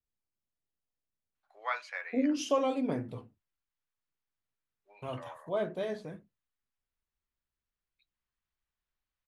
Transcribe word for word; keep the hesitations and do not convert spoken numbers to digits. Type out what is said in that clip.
¿Cuál sería? Un solo alimento. Un No, está solo. fuerte ese.